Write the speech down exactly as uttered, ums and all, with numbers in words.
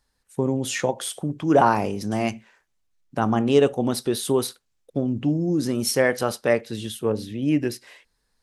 foram os choques culturais, né? Da maneira como as pessoas conduzem certos aspectos de suas vidas.